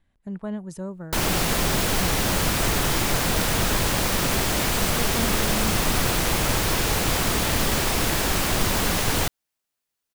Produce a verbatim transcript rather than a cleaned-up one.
And when it was over,